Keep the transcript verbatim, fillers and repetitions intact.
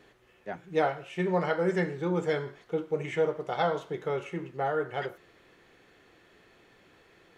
Yeah. Yeah, she didn't want to have anything to do with him because when he showed up at the house because she was married and had a